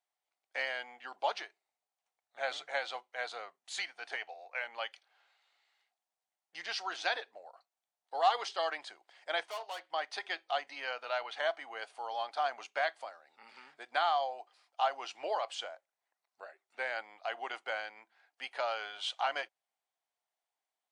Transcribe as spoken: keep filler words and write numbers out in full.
and your budget has mm-hmm. has a has a seat at the table, and like you just resent it more. Or I was starting to, and I felt like my ticket idea that I was happy with for a long time was backfiring. Mm-hmm. That now I was more upset, right, than I would have been, because I'm at